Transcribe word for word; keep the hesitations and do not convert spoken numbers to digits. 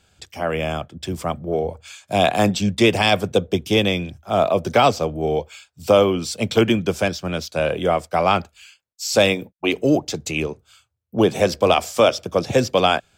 to carry out a two-front war. Uh, and you did have at the beginning uh, of the Gaza war, those, including the defense minister, Yoav Gallant, saying we ought to deal with Hezbollah first, because Hezbollah